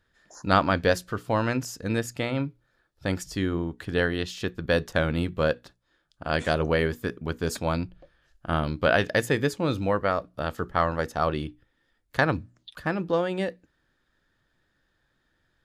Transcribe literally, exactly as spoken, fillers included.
Not my best performance in this game, thanks to Kadarius shit the bed Toney, but I got away with it with this one. Um, but I, I'd say this one was more about uh, for Power and Vitality, kind of kind of blowing it.